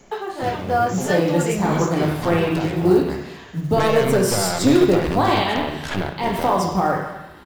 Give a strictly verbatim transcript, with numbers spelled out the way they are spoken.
So this is how we're going to frame Luke, but it's a stupid plan and falls apart.